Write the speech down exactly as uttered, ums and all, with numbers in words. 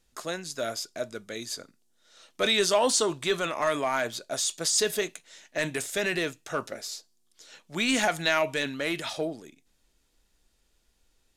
cleansed us at the basin. But he has also given our lives a specific and definitive purpose. We have now been made holy.